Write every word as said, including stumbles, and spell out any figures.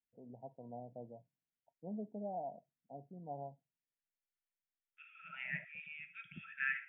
اللي حصل معايا كذا، ننزل كده عشرين مرة.